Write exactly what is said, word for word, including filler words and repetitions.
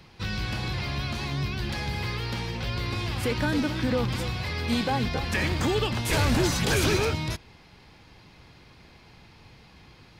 セカンドクローズディバイド電光だ。